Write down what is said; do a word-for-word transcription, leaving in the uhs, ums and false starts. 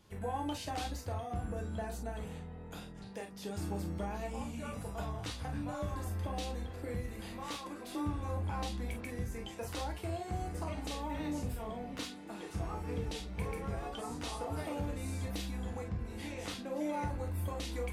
You want my shining star, but last night uh, that just wasn't right. uh, I know this party pretty, but you know I've been busy. That's why I can't talk on the phone. uh, So honey, if you with me, know I work for your